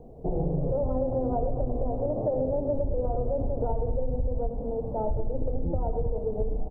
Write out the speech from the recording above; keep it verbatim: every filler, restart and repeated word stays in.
हमारे वाले समझा चलने के लिए तैयार हो गए, गाड़ी के नीचे बैठने स्टार्ट हो गई, पुलिस तो आगे चली गई।